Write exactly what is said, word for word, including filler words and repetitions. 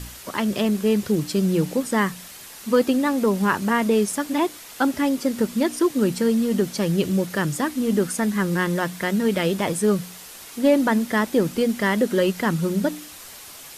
của anh em game thủ trên nhiều quốc gia. Với tính năng đồ họa ba D sắc nét, âm thanh chân thực nhất giúp người chơi như được trải nghiệm một cảm giác như được săn hàng ngàn loạt cá nơi đáy đại dương. Game bắn cá Tiểu Tiên Cá được lấy cảm hứng bất